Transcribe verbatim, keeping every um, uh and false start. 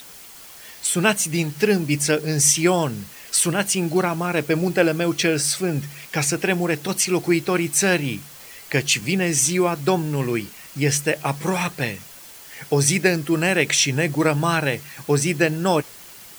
Sunați din trâmbiță în Sion, sunați în gura mare pe muntele meu cel sfânt, ca să tremure toți locuitorii țării, căci vine ziua Domnului, este aproape. O zi de întuneric și negură mare, o zi de nori